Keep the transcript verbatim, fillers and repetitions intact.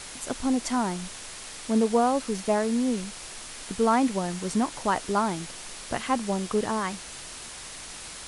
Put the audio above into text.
Once upon a time, when the world was very new, the Blindworm was not quite blind, but had one good eye.